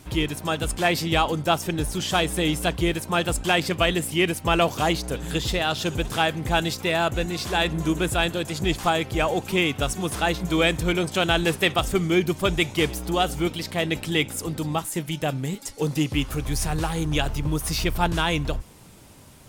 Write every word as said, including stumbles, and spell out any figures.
Jedes Mal das gleiche, ja, und das findest du scheiße. Ich sag jedes Mal das gleiche, weil es jedes Mal auch reichte. Recherche betreiben kann ich derbe nicht leiden. Du bist eindeutig nicht Falk, ja okay, das muss reichen. Du Enthüllungsjournalist, ey, was für Müll du von dir gibst. Du hast wirklich keine Klicks und du machst hier wieder mit. Und die Beat-Producer-Line, ja, die muss ich hier verneinen, doch